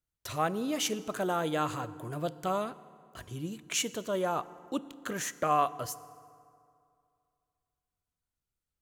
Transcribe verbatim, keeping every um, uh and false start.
स्थानीयशिल्पकलायाः गुणवत्ता अनिरीक्षिततया उत्कृष्टा अस्ति।